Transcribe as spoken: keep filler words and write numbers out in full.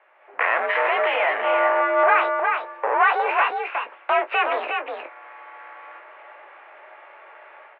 Amphibian. Right, right. What you said, you said. Amphibian.